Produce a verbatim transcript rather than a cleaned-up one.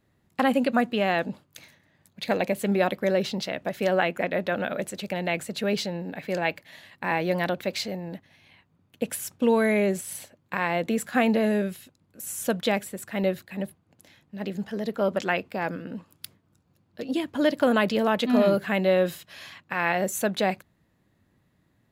And I think it might be a, what you call like a symbiotic relationship. I feel like, I don't know, it's a chicken and egg situation. I feel like uh, young adult fiction explores uh, these kind of subjects, this kind of, kind of not even political, but like, um, yeah, political and ideological mm. kind of uh, subject.